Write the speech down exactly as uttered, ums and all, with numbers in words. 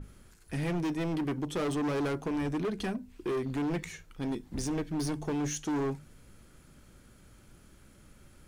hem dediğim gibi bu tarz olaylar konu edilirken e, günlük hani bizim hepimizin konuştuğu